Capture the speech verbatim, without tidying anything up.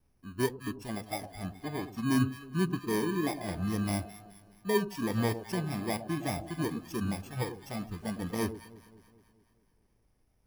Việc được cho là tại thành phố Hồ Chí Minh nhưng thực tế là ở Myanmar. Đây chỉ là một trong hàng loạt tin giả xuất hiện trên mạng xã hội trong thời gian gần đây.